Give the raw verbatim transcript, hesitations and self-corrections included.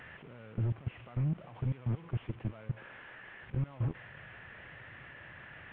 äh, super spannend, auch in ihrer Wirkgeschichte, weil genau